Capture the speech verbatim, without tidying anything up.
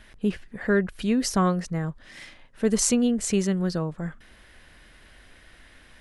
He heard few songs now, for the singing season was over.